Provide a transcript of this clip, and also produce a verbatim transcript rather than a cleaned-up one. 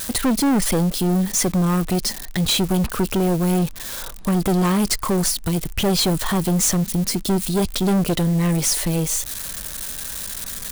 "It will do, thank you," said Margaret, and she went quickly away, while the light caused by the pleasure of having something to give yet lingered on Mary's face.